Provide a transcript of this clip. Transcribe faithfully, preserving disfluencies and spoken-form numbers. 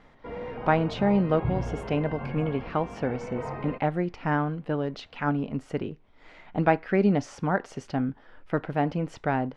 By ensuring local, sustainable community health services in every town, village, county, and city, and by creating a smart system for preventing spread